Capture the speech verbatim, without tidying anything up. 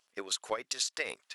It was quite distinct,